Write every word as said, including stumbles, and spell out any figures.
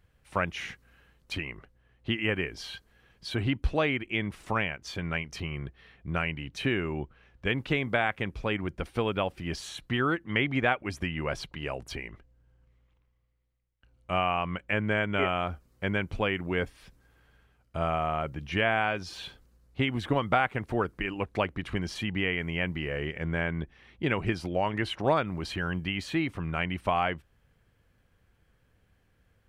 French team. He it is. So he played in France in nineteen ninety-two, then came back and played with the Philadelphia Spirit. Maybe that was the U S B L team. Um, and then uh, and then played with uh, the Jazz. He was going back and forth, it looked like, between the C B A and the N B A. And then, you know, his longest run was here in D C from ninety-five